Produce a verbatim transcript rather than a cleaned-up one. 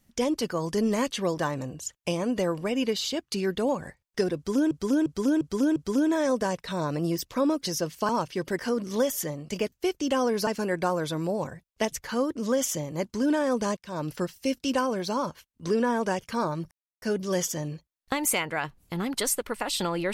Dentigold and natural diamonds. And they're ready to ship to your door. Go to Blue, Blue, Blue, Blue, Blue Nile dot com and use promo off your per code LISTEN to get fifty dollars five hundred dollars or more. That's code LISTEN at Blue Nile dot com for fifty dollars off. Blue Nile dot com, code LISTEN. I'm Sandra, and I'm just the professional your